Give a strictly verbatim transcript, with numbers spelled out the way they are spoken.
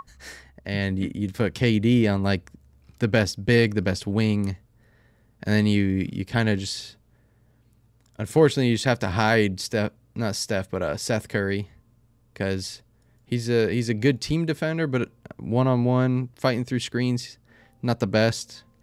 and you'd put K D on like the best big, the best wing, and then you you kind of just, unfortunately, you just have to hide Steph, not Steph, but uh, Seth Curry, because he's a he's a good team defender, but one on one fighting through screens, not the best.